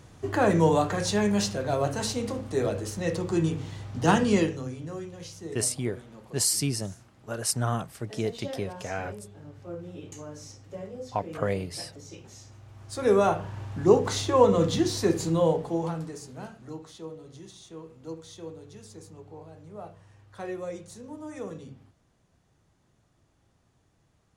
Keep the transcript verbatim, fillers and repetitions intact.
前回も分かち合いましたが、私にとってはですね、特にダニエルの祈りの姿勢が This year, this season, let us not forget to give God our praise. それはろく章のじゅっ節の後半ですが、ろく章のじゅっ章、ろく章のじゅっ節の後半には、彼はいつものように